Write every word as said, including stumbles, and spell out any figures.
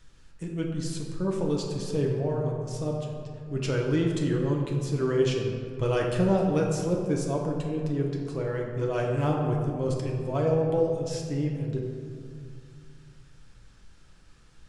It would be superfluous to say more on the subject, which I leave to your own consideration, but I cannot let slip this opportunity of declaring that I am, with the most inviolable esteem and